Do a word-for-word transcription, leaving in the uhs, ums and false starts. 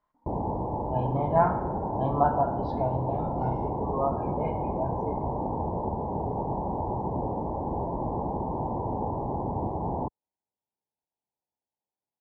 Gainera, hainbat aldizkaritan artikuluak ere idatzi du.